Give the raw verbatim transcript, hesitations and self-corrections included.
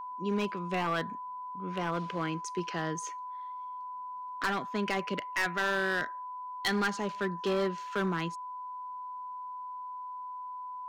you make valid, valid points, because I don't think I could ever, unless I forgive for my